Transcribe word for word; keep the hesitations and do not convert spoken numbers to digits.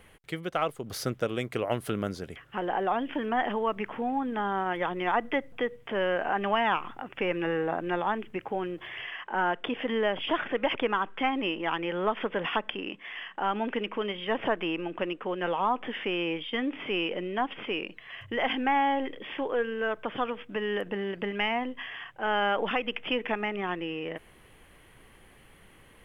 كيف بتعرفوا بالسنتر لينك العنف المنزلي؟ هلا العنف الم... هو بيكون يعني عدة أنواع في من من العنف. بيكون كيف الشخص بيحكي مع الثاني، يعني اللفظ الحكي، ممكن يكون الجسدي، ممكن يكون العاطفي، الجنسي، النفسي، الإهمال، سوء التصرف بال... بال... بالمال، وهيدي كتير كمان يعني